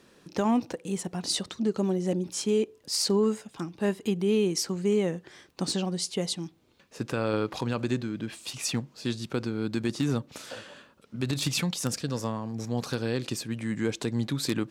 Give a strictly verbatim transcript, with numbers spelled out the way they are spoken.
Et ça parle surtout de comment les amitiés sauvent, enfin peuvent aider et sauver euh, dans ce genre de situation. C'est ta première B D de, de fiction, si je dis pas de, de bêtises. B D de fiction qui s'inscrit dans un mouvement très réel qui est celui du, du hashtag MeToo. C'est le